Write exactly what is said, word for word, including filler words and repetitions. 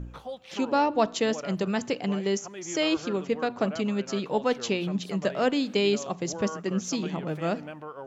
Cuba watchers and domestic analysts say he will favor continuity over change in the early days of his presidency, however.